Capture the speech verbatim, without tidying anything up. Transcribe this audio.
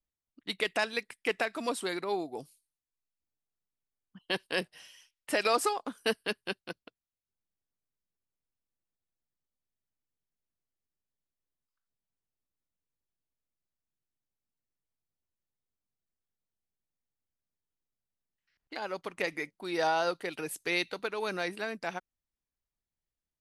¿Y qué tal, le- qué tal como suegro Hugo? ¿Celoso? Claro, porque hay que cuidado, que el respeto, pero bueno, ahí es la ventaja.